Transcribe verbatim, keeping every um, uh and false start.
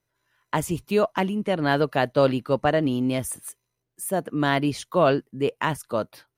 Asistió al internado católico para niñas Saint Mary's School de Ascot.